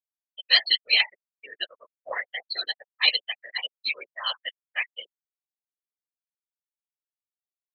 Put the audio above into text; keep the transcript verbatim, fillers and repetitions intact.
Investors reacted to news of a report that showed that the private sector had fewer jobs than expected.